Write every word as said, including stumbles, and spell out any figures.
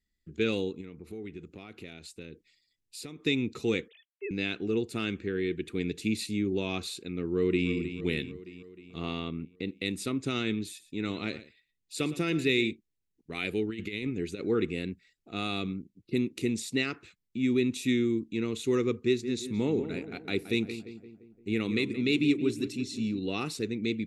Bill, you know, before we did the podcast, that something clicked in that little time period between the T C U loss and the Rhodey win. Um, and, and sometimes, you know, I, sometimes a rivalry game, there's that word again, um, can, can snap you into, you know, sort of a business mode. I, I think, you know, maybe, maybe it was the T C U loss. I think maybe